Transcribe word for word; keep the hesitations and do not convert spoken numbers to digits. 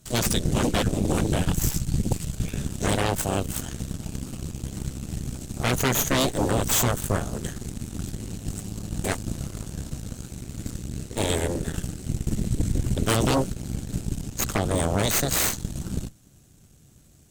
plastic one bedroom, one bath, right off of Arthur Street and North Surf Road. Yep. And the building, it's called the Oasis.